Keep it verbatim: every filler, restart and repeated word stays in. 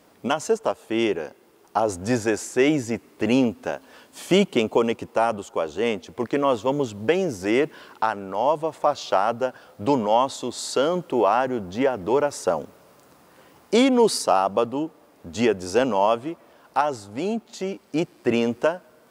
Na sexta-feira, às dezesseis e trinta, fiquem conectados com a gente, porque nós vamos benzer a nova fachada do nosso Santuário de Adoração. E no sábado, dia dezenove, às vinte e trinta,